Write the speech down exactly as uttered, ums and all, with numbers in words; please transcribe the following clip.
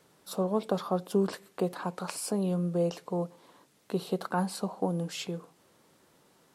Сургуульд орохоор зүүлэх гээд хадгалсан юм байлгүй гэхэд ганс өх үнэмшив.